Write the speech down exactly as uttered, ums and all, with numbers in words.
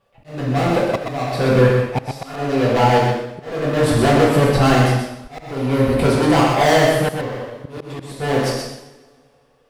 And the month of October has finally arrived. One of the most wonderful times of the year because we got all four major sports